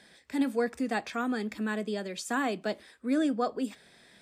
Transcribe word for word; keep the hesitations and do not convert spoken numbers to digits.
kind of work through that trauma and come out of the other side. But really what we